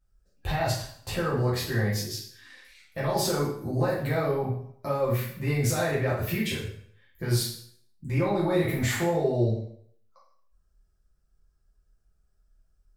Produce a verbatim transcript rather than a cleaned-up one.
past terrible experiences, and also let go of the anxiety about the future. Because the only way to control